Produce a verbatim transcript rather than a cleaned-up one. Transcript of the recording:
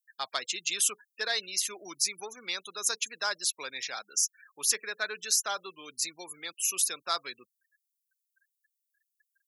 A partir disso, terá início o desenvolvimento das atividades planejadas. O secretário de Estado do Desenvolvimento Sustentável e do